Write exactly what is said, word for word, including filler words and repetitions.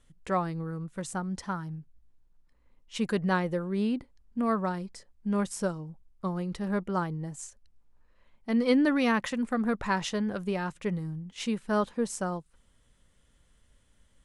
drawing room for some time. She could neither read, nor write, nor sew, owing to her blindness, and in the reaction from her passion of the afternoon she felt herself